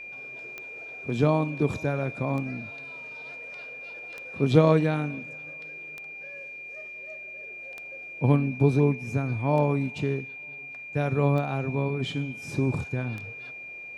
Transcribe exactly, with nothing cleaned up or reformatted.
کجان دخترکان کجایند اون بزرگ زنهایی که در راه اربابشون سوختن؟